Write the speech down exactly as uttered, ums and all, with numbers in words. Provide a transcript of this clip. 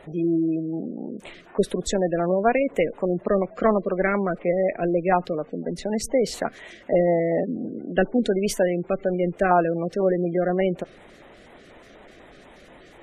di costruzione della nuova rete con un cronoprogramma che è allegato alla convenzione stessa. Eh, dal punto di vista dell'impatto ambientale un notevole miglioramento